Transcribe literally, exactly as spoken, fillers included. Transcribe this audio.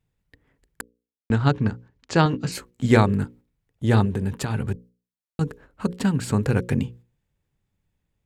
ꯅꯍꯥꯛꯅ ꯆꯥꯡ ꯑꯁꯨꯛ ꯌꯥꯝꯅ ꯌꯥꯝꯗꯅ ꯆꯥꯔꯕꯗꯤ ꯅꯍꯥꯛ ꯍꯛꯆꯥꯡ ꯁꯣꯟꯊꯔꯛꯀꯅꯤ꯫